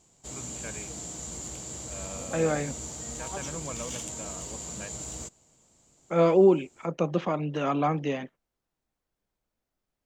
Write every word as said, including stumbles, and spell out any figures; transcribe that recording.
فلوس مشاريع. ايوه ايوه. مش عارف تعملهم ولا اقول لك الوصفه بتاعتهم؟ اقول حتى تضيف عند على اللي عندي يعني.